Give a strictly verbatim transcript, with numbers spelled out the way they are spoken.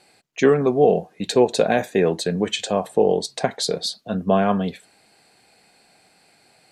During the war, he taught at airfields in Wichita Falls, Texas and Miami.